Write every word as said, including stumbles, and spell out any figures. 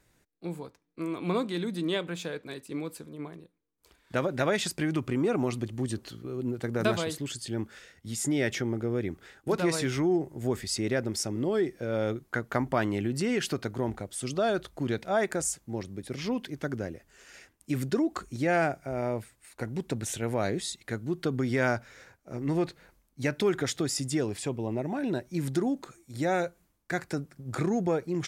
Вот. Многие люди не обращают на эти эмоции внимания. Давай, давай я сейчас приведу пример, может быть, будет тогда давай. Нашим слушателям яснее, о чем мы говорим. Вот давай. Я сижу в офисе, и рядом со мной э, компания людей что-то громко обсуждают, курят айкос, может быть, ржут и так далее. И вдруг я э, как будто бы срываюсь, и как будто бы я... Э, ну вот, я только что сидел, и все было нормально, и вдруг я как-то грубо им